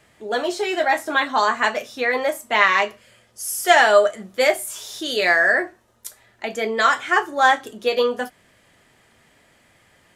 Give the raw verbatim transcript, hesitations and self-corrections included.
let me show you the rest of my haul. I have it here in this bag. So this here, I did not have luck getting the